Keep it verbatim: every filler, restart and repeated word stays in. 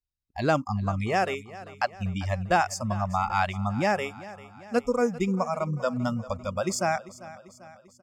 alam ang mangyayari at hindi handa sa mga maaaring mangyari, natural ding makaramdam ng pagkabalisa